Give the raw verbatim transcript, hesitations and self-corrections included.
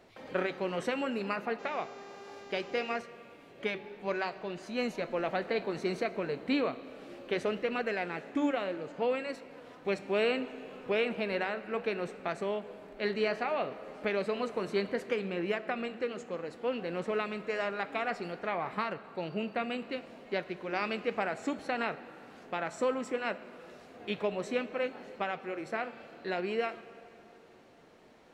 Reconocemos, ni más faltaba, que hay temas que por la conciencia, por la falta de conciencia colectiva, que son temas de la natura de los jóvenes, pues pueden, pueden generar lo que nos pasó el día sábado, pero somos conscientes que inmediatamente nos corresponde no solamente dar la cara, sino trabajar conjuntamente y articuladamente para subsanar, para solucionar y, como siempre, para priorizar la vida